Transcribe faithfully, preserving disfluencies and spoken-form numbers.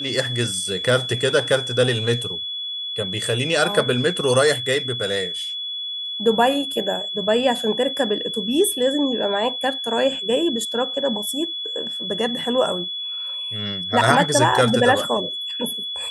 لي احجز كارت كده، الكارت ده للمترو، كان بيخليني اركب اه، المترو رايح جاي ببلاش. دبي كده، دبي عشان تركب الاتوبيس لازم يبقى معاك كارت رايح جاي باشتراك كده بسيط. بجد حلو قوي. امم لا انا مكة هحجز بقى الكارت ده ببلاش بقى. خالص.